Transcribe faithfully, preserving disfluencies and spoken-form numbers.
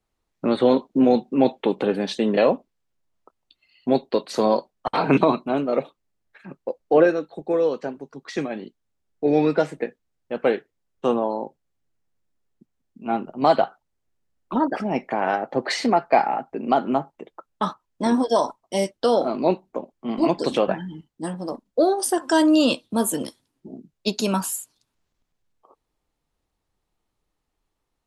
でもそう、も、もっとプレゼンしていいんだよ。もっと、その、あの、なんだろう。お俺の心をちゃんと徳島に赴かせて。やっぱり、その、なんだ、まだ、まだないか、徳島かってまだなってるか。あ、なるほど。えっと、うん、もっと、うん、もっともっとちょうだい。なるほど。大阪に、まずね、うん、行きます。